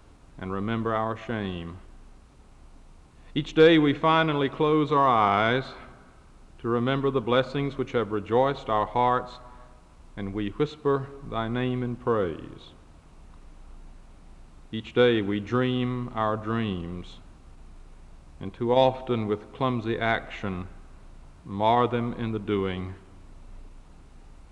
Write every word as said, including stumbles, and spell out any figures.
and remember our shame. Each day we finally close our eyes to remember the blessings which have rejoiced our hearts, and we whisper thy name in praise. Each day we dream our dreams, and too often with clumsy action mar them in the doing.